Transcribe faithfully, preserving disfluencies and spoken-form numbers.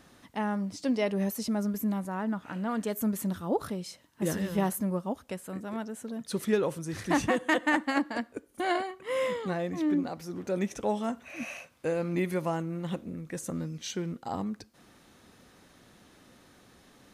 Ähm, stimmt, ja, du hörst dich immer so ein bisschen nasal noch an, ne? Und jetzt so ein bisschen rauchig. Hast ja, du, ja. Wie hast du denn geraucht gestern? Sag mal, das oder? Zu viel offensichtlich. Nein, ich bin ein absoluter Nichtraucher. Ähm, nee, wir waren, hatten gestern einen schönen Abend